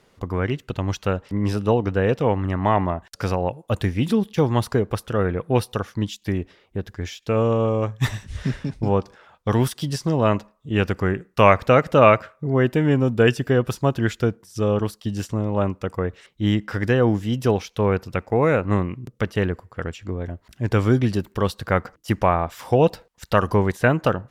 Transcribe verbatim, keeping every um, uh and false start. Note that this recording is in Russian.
поговорить, потому что незадолго до этого мне мама сказала: а ты видел, что в Москве построили? Остров мечты. Я такой: что? Вот. Русский Диснейленд. И я такой: так, так, так, wait a minute, дайте-ка я посмотрю, что это за русский Диснейленд такой. И когда я увидел, что это такое, ну, по телеку, короче говоря, это выглядит просто как, типа, вход в торговый центр,